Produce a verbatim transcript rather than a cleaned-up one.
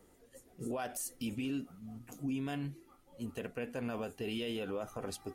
Watts y Bill Wyman interpretan la batería y el bajo respectivamente.